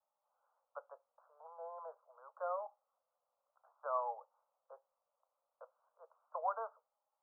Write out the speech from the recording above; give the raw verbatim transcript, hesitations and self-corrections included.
but the team name is Luco, so it, it's, it's sort of